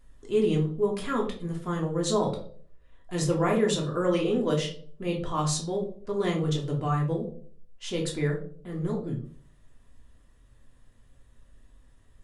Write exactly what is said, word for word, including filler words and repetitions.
idiom will count in the final result, as the writers of early English made possible the language of the Bible, Shakespeare, and Milton.